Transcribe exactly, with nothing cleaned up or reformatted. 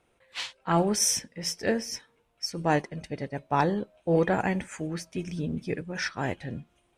Aus ist es, sobald entweder der Ball oder ein Fuß die Linie überschreiten.